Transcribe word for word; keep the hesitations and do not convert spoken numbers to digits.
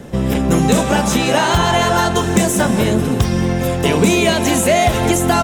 Não deu pra tirar ela do pensamento. Eu ia dizer que estava